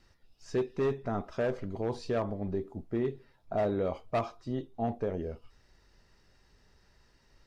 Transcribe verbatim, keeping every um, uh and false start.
C'était un trèfle grossièrement découpé à leur partie antérieure.